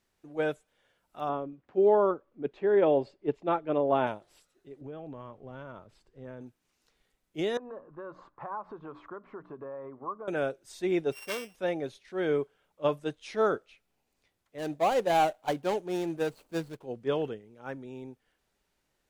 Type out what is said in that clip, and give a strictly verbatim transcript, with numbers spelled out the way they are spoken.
with um, poor materials, it's not going to last. It will not last. And in this passage of Scripture today, we're going to see the same thing is true of the church. And by that, I don't mean this physical building. I mean